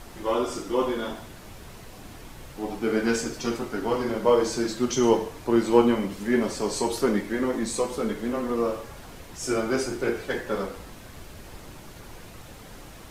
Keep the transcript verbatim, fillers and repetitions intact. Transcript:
dvadeset godina, od devedeset četvrte godine, bavi se isključivo proizvodnjom vina sa sopstvenih vino iz sopstvenih vinograda, sedamdeset pet hektara